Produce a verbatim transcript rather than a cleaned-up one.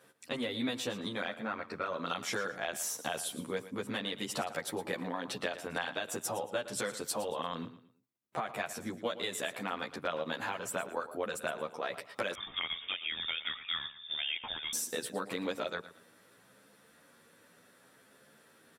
And yeah, you mentioned, you know, economic development. I'm sure as as with, with many of these topics, we'll get more into depth in that. That's its whole, that deserves its whole own podcast of you. What is economic development? How does that work? What does that look like? But as it's working with other